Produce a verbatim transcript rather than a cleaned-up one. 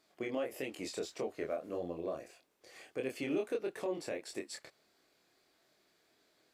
we might think he's just talking about normal life. But if you look at the context, it's